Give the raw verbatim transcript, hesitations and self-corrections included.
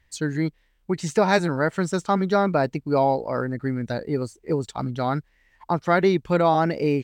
surgery, which he still hasn't referenced as Tommy John, but I think we all are in agreement that it was it was Tommy John. On Friday, he put on a